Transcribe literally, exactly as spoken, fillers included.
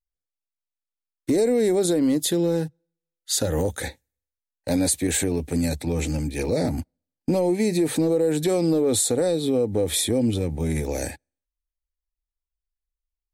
Первой его заметила сорока. Она спешила по неотложным делам, но, увидев новорожденного, сразу обо всем забыла.